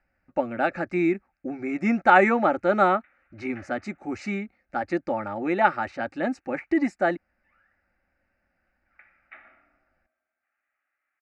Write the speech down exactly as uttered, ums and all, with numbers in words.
पंगडा खातीर उमेदीन ताळयो मारतना जेम्साची खोशी ताच्या तोंडावयल्या हांशांतल्यान स्पश्ट दिसताली.